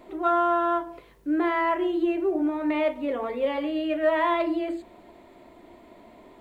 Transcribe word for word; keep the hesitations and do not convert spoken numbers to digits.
Toi, mariez-vous, mon maître, Guélon, lire à lire,